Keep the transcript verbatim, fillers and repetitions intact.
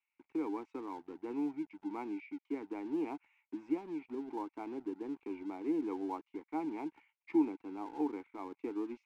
ترەوە سەرڕاو دەدەن و هیچ گومانیشی تیادا نییە زیانیش لەو وڵاتانە دەدەن کە ژمارەیە لە وڵاتیەکانیان چوونەتە ناو ئەو ڕێکخراوە تێرۆریست